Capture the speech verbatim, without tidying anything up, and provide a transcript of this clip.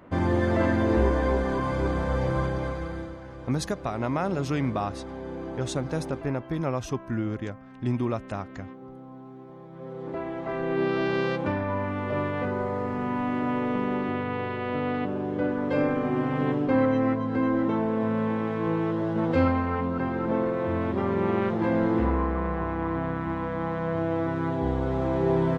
A me scappa una man la so in bas e ho sentesta appena appena la so pluria, l'indu l'attacca.